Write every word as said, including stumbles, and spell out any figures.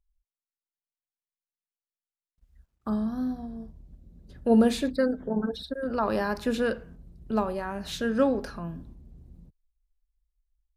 哦，我们是真，我们是老鸭，就是老鸭是肉汤。